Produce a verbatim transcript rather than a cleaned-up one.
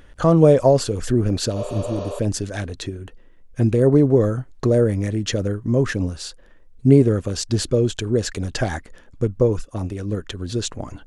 Conway also threw himself into a defensive attitude, and there we were, glaring at each other, motionless, neither of us disposed to risk an attack, but both on the alert to resist one.